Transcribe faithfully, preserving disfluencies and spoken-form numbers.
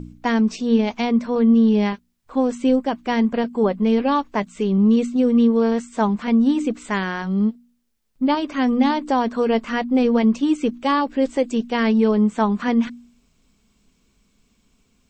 ตามเชียร์แอนโทเนียโคซิลกับการประกวดในรอบตัดสิน Miss Universe สองพันยี่สิบสาม ได้ทางหน้าจอโทรทัศน์ในวันที่สิบเก้าพฤศจิกายนสองพัน